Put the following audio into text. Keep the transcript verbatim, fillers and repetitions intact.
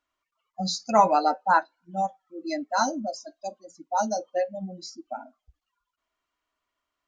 Es troba a la part nord-oriental del sector principal del terme municipal.